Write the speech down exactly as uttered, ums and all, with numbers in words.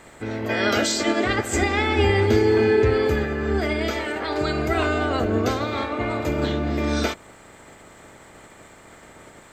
Or should I tell you where I went wrong?